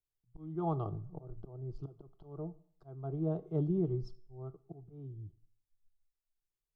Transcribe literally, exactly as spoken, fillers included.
Buljonon, ordonis la doktoro, kaj Maria eliris por obei.